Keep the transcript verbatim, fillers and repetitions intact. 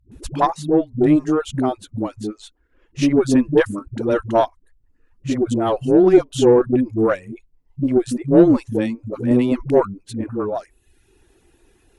its possible dangerous consequences, she was indifferent to their talk. She was now wholly absorbed in Gray. He was the only thing of any importance in her life.